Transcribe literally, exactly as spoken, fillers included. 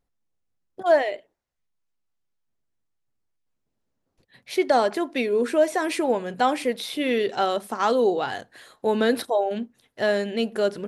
对，是的，就比如说像是我们当时去呃法鲁玩，我们从呃那个怎么